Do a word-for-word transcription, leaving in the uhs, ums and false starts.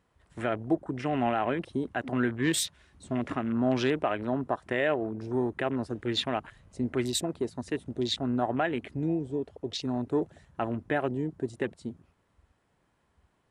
Vous verrez beaucoup de gens dans la rue qui attendent le bus, sont en train de manger par exemple par terre ou de jouer aux cartes dans cette position-là. C'est une position qui est censée être une position normale et que nous autres occidentaux avons perdu petit à petit.